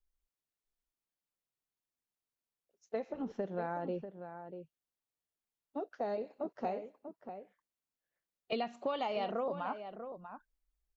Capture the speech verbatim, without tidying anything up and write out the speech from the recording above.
Stefano Stefano Ferrari. Ferrari. Ok, ok. Ok, ok. E la scuola è E a la scuola Roma? è a Roma?